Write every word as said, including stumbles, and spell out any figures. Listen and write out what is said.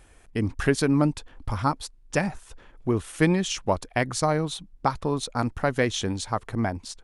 Imprisonment, perhaps death, will finish what exiles, battles, and privations have commenced.